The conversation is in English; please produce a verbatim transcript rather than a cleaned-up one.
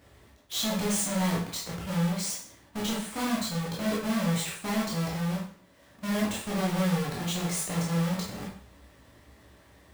She disliked the place, which affronted and almost frightened her. Not for the world would she have spent a night there.